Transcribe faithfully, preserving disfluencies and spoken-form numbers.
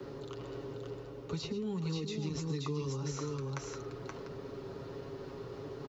Почему у него чудесный голос?